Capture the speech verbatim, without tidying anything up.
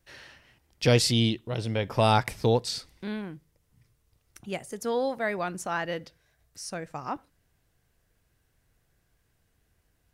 Josie Rosenberg-Clark, thoughts? Mm. Yes, it's all very one-sided so far.